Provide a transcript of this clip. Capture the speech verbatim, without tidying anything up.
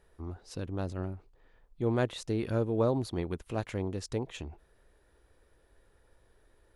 said Mazarin. Your Majesty overwhelms me with flattering distinction.